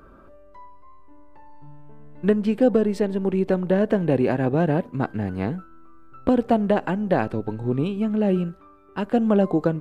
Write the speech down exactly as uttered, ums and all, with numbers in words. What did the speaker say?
Dan jika barisan semut hitam datang dari arah barat, maknanya pertanda Anda atau penghuni yang lain akan melakukan